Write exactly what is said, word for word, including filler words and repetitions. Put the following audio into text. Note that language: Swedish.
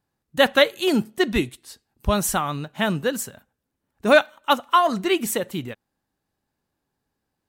Detta är inte byggt på en sann händelse. Det har jag aldrig sett tidigare.